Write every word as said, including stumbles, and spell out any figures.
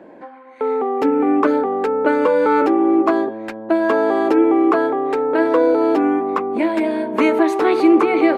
Ja, ja, wir versprechen dir hier